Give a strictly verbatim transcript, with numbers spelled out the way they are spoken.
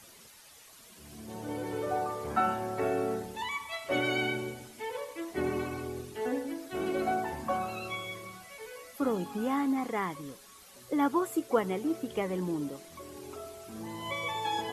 Freudiana Radio, la voz psicoanalítica del mundo.